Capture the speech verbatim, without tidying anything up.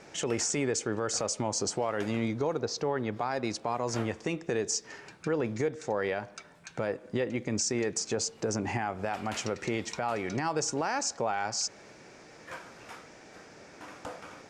actually see this reverse osmosis water. You know, you go to the store and you buy these bottles and you think that it's really good for you, but yet you can see it just doesn't have that much of a pH value. Now this last glass,